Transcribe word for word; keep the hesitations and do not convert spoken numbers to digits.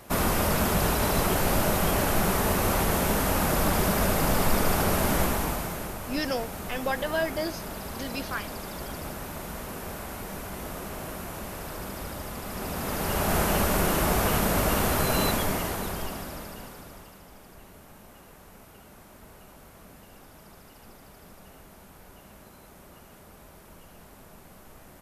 You know, and whatever it is, will be fine.